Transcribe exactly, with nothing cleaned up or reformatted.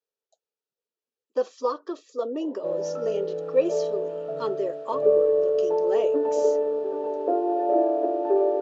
The flock of flamingos landed gracefully on their awkward-looking legs.